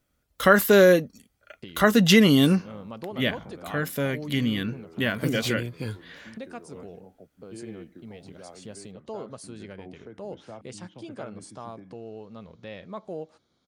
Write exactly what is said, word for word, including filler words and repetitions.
Cartha, Carthaginian. Yeah, Carthaginian. Yeah, I think that's right. Yeah. でかつこう次のイメージがしやすいのと、まあ、数字が出てると、借金からのスタートなので、まあこう